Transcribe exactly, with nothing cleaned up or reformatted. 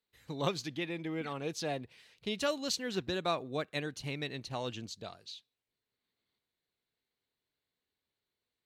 loves to get into it on its end. Can you tell the listeners a bit about what entertainment intelligence does?